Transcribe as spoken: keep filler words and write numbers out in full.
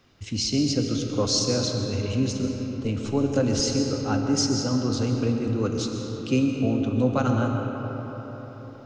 A eficiência dos processos de registro tem fortalecido a decisão dos empreendedores que encontro no Paraná.